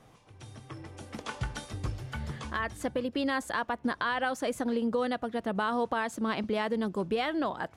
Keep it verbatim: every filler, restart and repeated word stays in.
At sa Pilipinas, apat na araw sa isang linggo na pagtatrabaho para sa mga empleyado ng gobyerno at